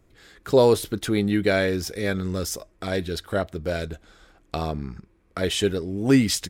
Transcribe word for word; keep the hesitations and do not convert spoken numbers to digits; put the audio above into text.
close between you guys, and unless I just crap the bed, um, I should at least